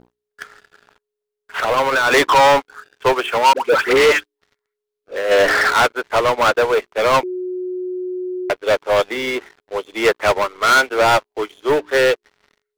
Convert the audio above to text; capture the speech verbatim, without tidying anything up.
سلام علیکم، صبح شما بخیر. عرض سلام و ادب و احترام حضرت عالی مجری توانمند و خوش‌ذوق